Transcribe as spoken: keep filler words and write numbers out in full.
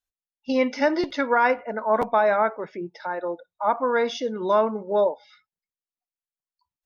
He intended to write an autobiography titled "Operation Lone Wolf".